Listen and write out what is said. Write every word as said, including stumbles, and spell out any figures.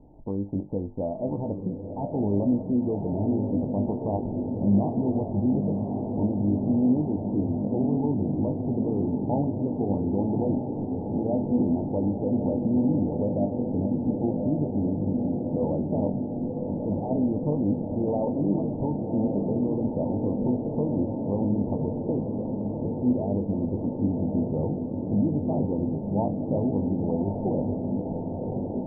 For instance, says, uh, ever had a peach, apple, or lemon tree go bananas in the bumper crop and not know what to do with it? Or maybe you've seen your neighbor's tree overloaded, left to the birds, falling to the floor and going to waste. We have seen, and that's why we started writing your media web apps to connect people through the trees, so ourselves. Instead of adding your produce, we allow anyone to post trees that they grow themselves or post produce growing in public space. It's free to add as many different trees as you grow, and you decide whether to swap, sell, or give away your spoil.